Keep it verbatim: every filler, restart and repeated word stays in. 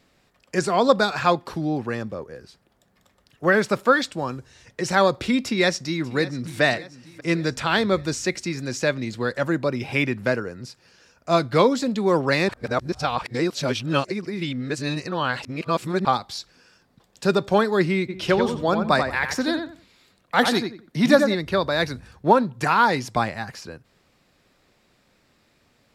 is all about how cool Rambo is. Whereas the first one is how a P T S D-ridden vet in the time of the sixties and the seventies where everybody hated veterans uh, goes into a rant hops to the point where he kills one by accident. Actually, he doesn't even kill it by accident. One dies by accident.